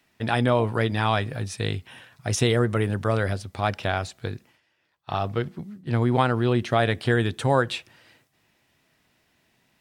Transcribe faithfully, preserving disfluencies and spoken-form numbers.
And I know right now I, I'd say I say everybody and their brother has a podcast, but uh, but you know we want to really try to carry the torch.